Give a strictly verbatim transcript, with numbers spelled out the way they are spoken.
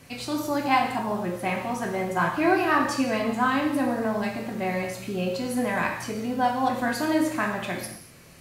So let's look at a couple of examples of enzymes. Here we have two enzymes, and we're going to look at the various pHs and their activity level. The first one is chymotrypsin.